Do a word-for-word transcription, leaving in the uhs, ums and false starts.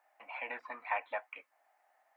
and Henderson had left it.